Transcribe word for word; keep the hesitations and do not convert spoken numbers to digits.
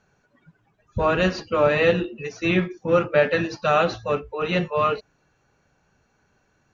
"Forest Royal" received four battle stars for Korean War.